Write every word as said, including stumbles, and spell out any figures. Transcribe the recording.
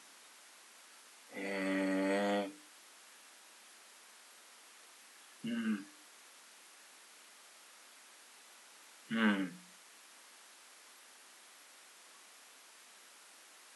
へえ。うん。うん。